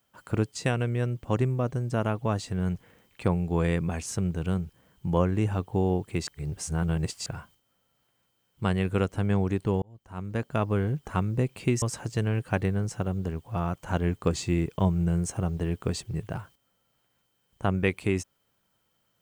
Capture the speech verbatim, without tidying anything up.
그렇지 않으면 버림받은 자라고 하시는 경고의 말씀들은 멀리하고 계시겠으나 않으시자. 만일 그렇다면 우리도 담뱃갑을 담배 케이스 사진을 가리는 사람들과 다를 것이 없는 사람들일 것입니다. 담배 케이스